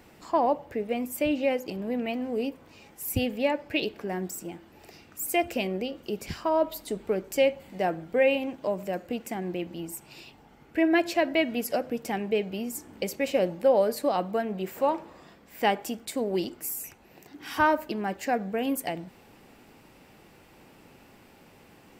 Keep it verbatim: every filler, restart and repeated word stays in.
Hope prevents seizures in women with severe preeclampsia. Secondly, it helps to protect the brain of the preterm babies. Premature babies or preterm babies, especially those who are born before thirty-two weeks, have immature brains at